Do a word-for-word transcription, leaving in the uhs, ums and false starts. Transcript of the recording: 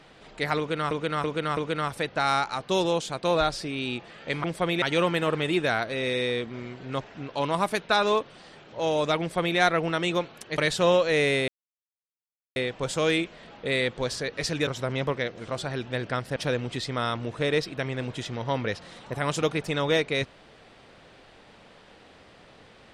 que es algo que nos, algo que nos, algo que nos, algo que nos afecta a todos, a todas, y en un familiar mayor o menor medida eh, nos, o nos ha afectado o de algún familiar, algún amigo. Por eso eh, eh, pues hoy eh, pues es el día de Rosa también, porque Rosa es el del cáncer de muchísimas mujeres y también de muchísimos hombres. Está con nosotros Cristina Huguet, que es